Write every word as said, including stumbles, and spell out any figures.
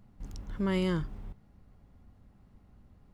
ทำไมอ่ะ